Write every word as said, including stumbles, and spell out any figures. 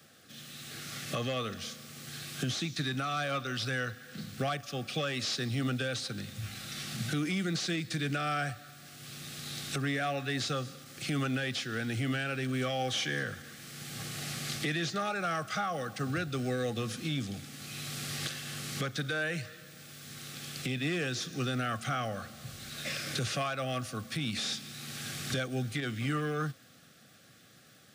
of others, who seek to deny others their rightful place in human destiny, who even seek to deny the realities of human nature and the humanity we all share. It is not in our power to rid the world of evil, but today it is within our power to fight on for peace that will give your